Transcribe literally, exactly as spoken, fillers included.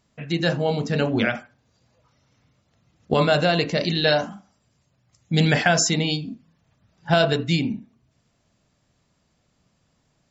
متعددة ومتنوعة، وما ذلك إلا من محاسن هذا الدين.